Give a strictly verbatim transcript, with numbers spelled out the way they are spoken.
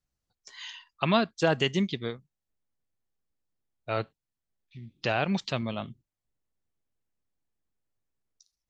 Ama ya dediğim gibi e, değer muhtemelen.